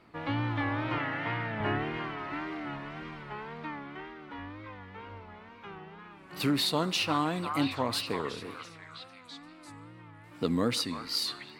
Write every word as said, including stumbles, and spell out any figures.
Through sunshine and prosperity, the mercies